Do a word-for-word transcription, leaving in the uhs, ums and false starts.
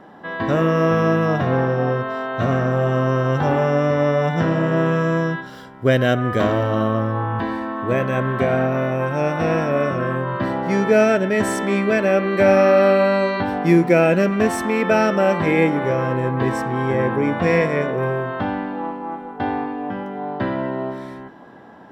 When I'm gone, when I'm gone, you gonna miss me when I'm gone. You gonna miss me by my hair, you gonna miss me everywhere.